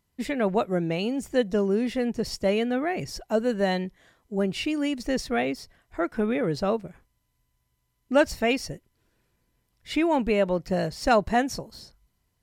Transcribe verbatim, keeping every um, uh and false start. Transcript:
Or what remains the delusion to stay in the race, other than when she leaves this race, her career is over. Let's face it, she won't be able to sell pencils